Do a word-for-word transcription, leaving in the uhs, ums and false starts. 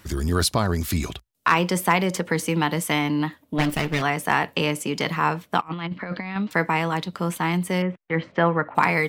in your aspiring field. I decided to pursue medicine once I realized that A S U did have the online program for biological sciences. You're still required